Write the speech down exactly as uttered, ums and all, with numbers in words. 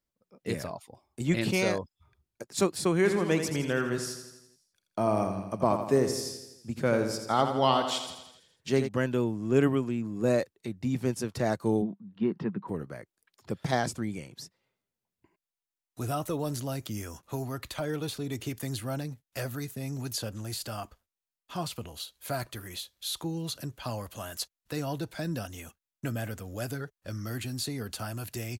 It's yeah. awful. You and can't. So, so, so here's what makes me nervous um, about this, because I've watched Jake Brendel literally let a defensive tackle get to the quarterback the past three games. Without the ones like you, who work tirelessly to keep things running, everything would suddenly stop. Hospitals, factories, schools, and power plants, they all depend on you. No matter the weather, emergency, or time of day,